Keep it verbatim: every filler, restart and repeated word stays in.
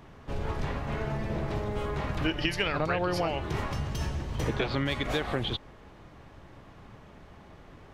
He's gonna I don't know where he went. It doesn't make a difference. Just